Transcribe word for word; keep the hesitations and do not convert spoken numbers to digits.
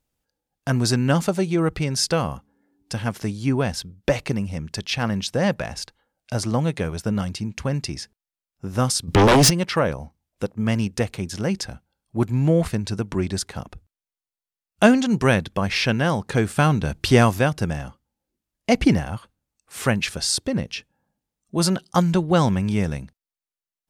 and was enough of a European star to have the U S beckoning him to challenge their best as long ago as the nineteen twenties, thus blazing a trail that many decades later would morph into the Breeders' Cup. Owned and bred by Chanel co-founder Pierre Vertemer, Épinard, French for spinach, was an underwhelming yearling.